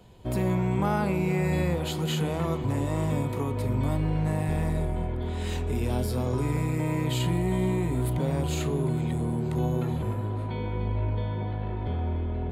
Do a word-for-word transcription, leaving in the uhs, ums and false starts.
Ти маєш лише одне проти мене, я залишив першу любов.